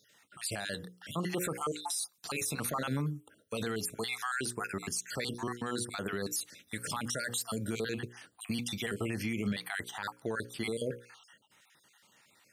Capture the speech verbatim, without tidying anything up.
We had young different folks placed in front of them, whether it's waivers, whether it's trade rumors, whether it's your contract's no good, we need to get rid of you to make our cap work here.